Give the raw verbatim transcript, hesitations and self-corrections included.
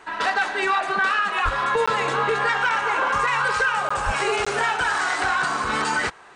É das piores na área. Bullying, extravasem, sai do chão. Extravasa.